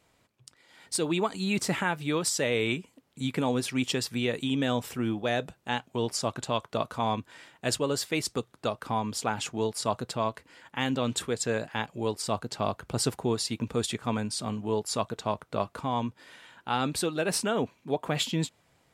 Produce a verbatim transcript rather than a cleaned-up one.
So we want you to have your say. You can always reach us via email through web at world soccer talk dot com, as well as facebook.com slash World Soccer Talk, and on Twitter at World Soccer Talk. Plus, of course, you can post your comments on world soccer talk dot com. Um, so let us know. What questions